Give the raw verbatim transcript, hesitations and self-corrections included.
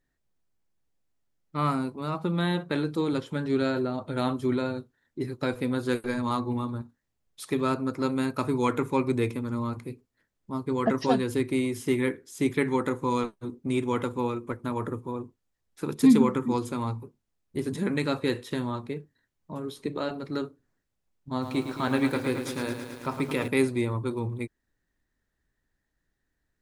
हाँ, वहाँ पे मैं पहले तो लक्ष्मण झूला, ला- राम झूला, ये काफ़ी फेमस जगह है, वहाँ घूमा मैं। उसके बाद मतलब मैं काफ़ी वाटरफॉल भी देखे मैंने वहाँ के। वहाँ के अच्छा। वाटरफॉल जैसे कि सीक्रेट सीक्रेट वाटरफॉल, नीर वाटरफॉल, पटना वाटरफॉल, सब अच्छे हम्म अच्छे हम्म, वाटरफॉल्स हैं वहाँ के। ये सब झरने काफ़ी अच्छे हैं वहाँ के। और उसके बाद मतलब वहाँ की खाना भी काफ़ी अच्छा है, काफ़ी कैफ़ेज भी है वहाँ पे घूमने।